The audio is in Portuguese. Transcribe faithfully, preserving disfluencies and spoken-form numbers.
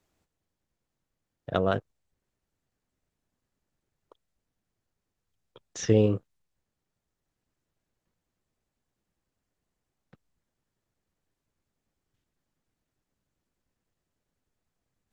Ela, sim,